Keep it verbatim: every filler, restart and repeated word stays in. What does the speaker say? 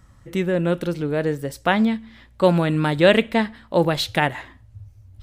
en otros lugares de España, como en Mallorca o Baixcara.